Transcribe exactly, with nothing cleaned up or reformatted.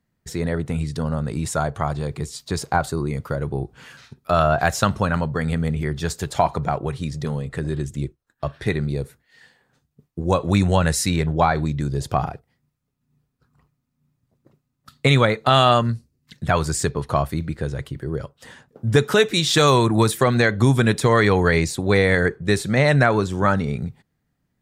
and everything he's doing on the East Side Project. It's just absolutely incredible. Uh, at some point, I'm going to bring him in here just to talk about what he's doing, because it is the epitome of what we want to see and why we do this pod. Anyway, um, that was a sip of coffee because I keep it real. The clip he showed was from their gubernatorial race, where this man that was running